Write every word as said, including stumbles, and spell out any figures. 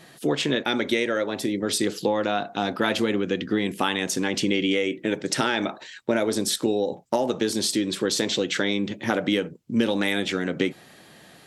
fortunate. I'm a Gator. I went to the University of Florida, uh, graduated with a degree in finance in nineteen eighty-eight. And at the time when I was in school, all the business students were essentially trained how to be a middle manager in a big